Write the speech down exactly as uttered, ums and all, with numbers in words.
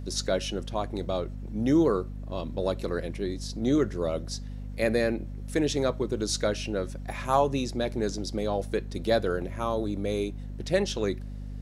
discussion of talking about newer um, molecular entities, newer drugs, and then finishing up with a discussion of how these mechanisms may all fit together and how we may potentially